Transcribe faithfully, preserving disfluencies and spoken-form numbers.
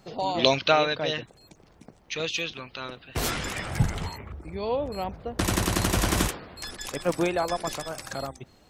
Oha. Long'da A W P. Çöz çöz long'da A W P. Yo rampta. Efe bu eli alama sana karambit.